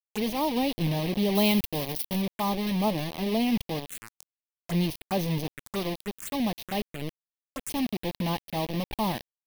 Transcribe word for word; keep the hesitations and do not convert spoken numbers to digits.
It is all right, you know, to be a land tortoise when your father and mother are land tortoises, and these cousins of the turtles look so much like them that some people cannot tell them apart.